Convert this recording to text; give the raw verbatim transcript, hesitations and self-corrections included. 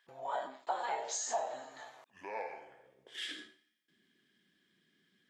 one five seven. Lounge.